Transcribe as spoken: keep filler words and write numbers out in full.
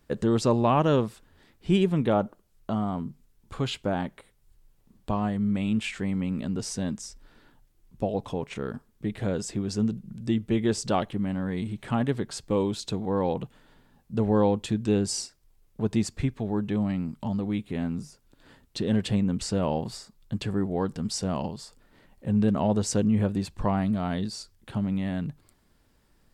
there was a lot of, he even got um, pushback by mainstreaming in the sense ball culture, because he was in the, the biggest documentary. He kind of exposed to world the world to this, what these people were doing on the weekends to entertain themselves and to reward themselves. And then all of a sudden you have these prying eyes coming in.